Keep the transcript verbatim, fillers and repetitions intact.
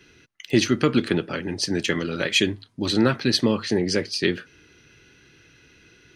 His Republican opponent in the general election was Annapolis marketing executive